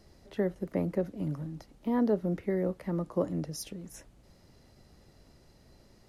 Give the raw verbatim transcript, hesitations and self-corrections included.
of the Bank of England and of Imperial Chemical Industries.